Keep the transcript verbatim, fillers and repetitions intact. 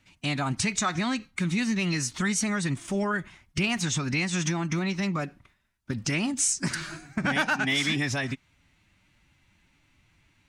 And on TikTok, the only confusing thing is three singers and four dancers. So the dancers don't do anything but but dance? Maybe his idea.